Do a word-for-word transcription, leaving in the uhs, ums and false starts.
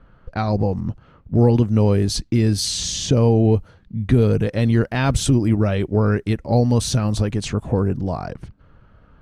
album, World of Noise, is so good, and you're absolutely right where it almost sounds like it's recorded live.